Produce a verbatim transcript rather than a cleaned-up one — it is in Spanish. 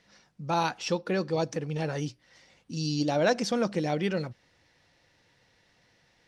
va, yo creo que va a terminar ahí. Y la verdad que son los que le abrieron la